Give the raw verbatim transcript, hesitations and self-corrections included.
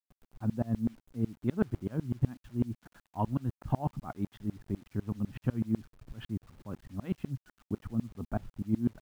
And then in the other video, you can actually, I'm going to talk about each of these features. I'm going to show you, especially for flight simulation, which one's the best to use